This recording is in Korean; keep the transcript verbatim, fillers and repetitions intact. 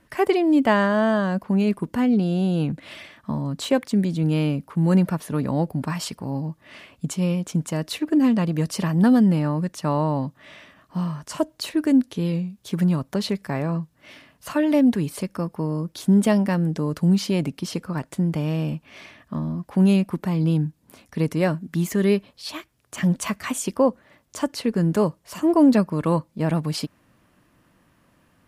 축하드립니다. 공일구팔 님. 어, 취업 준비 중에 굿모닝 팝스로 영어 공부하시고 이제 진짜 출근할 날이 며칠 안 남았네요. 그쵸? 어, 첫 출근길 기분이 어떠실까요? 설렘도 있을 거고 긴장감도 동시에 느끼실 것 같은데 어, 공일구팔 님 그래도요 미소를 샥 장착하시고 첫 출근도 성공적으로 열어보시